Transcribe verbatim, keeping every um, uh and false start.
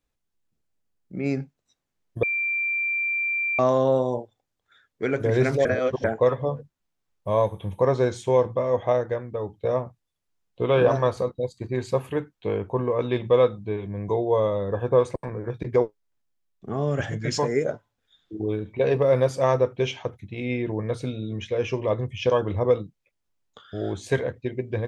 مين؟ اه. بيقول لك ده الفيران لسه شرقية كنت واسع. مفكرها. اه كنت مفكرها زي الصور بقى وحاجة جامدة وبتاع. طلع يا عم، لا. أنا سألت ناس كتير سافرت، آه، كله قال لي البلد من جوه ريحتها أصلا، ريحة الجو اه، مش ريحتها نظيفة. سيئة. وتلاقي بقى ناس قاعدة بتشحت كتير، والناس اللي مش لاقي شغل قاعدين في الشارع بالهبل، والسرقة كتير جدا